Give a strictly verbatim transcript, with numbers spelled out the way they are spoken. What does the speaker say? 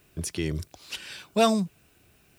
and scheme? Well,